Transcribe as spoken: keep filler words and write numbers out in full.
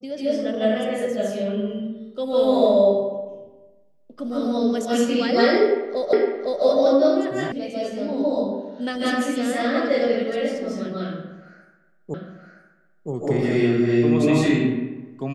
digo, es como una representación como, como espiritual, o, o, o, o no una espiritual, sino como narcisizada de lo que tú eres como ser humano. Ok, ok. ¿Cómo sí? ¿Cómo